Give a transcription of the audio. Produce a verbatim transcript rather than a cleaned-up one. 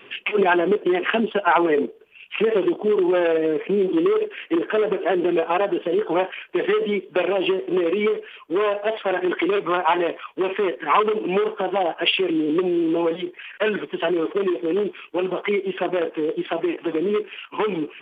تولي على مثل خمسة أعوام، ثلاثة ذكور واثنين إناث، انقلبت عندما أراد سائقها تفادي دراجة نارية، وأسفر انقلابها على وفاة عون مرتضى الشرمي من مواليد ألف وتسعمائة واثنين وثمانين، والبقية إصابات إصابات بدنية. هم